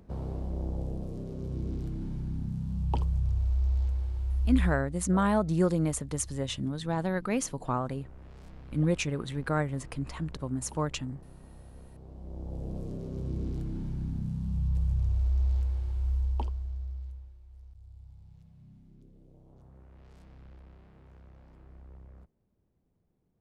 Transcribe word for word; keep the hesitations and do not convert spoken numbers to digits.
In her, this mild yieldingness of disposition was rather a graceful quality. In Richard, it was regarded as a contemptible misfortune.